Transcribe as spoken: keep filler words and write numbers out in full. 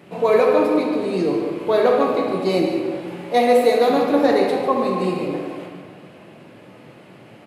Pueblo constituido, pueblo constituyente, ejerciendo nuestros derechos como indígenas.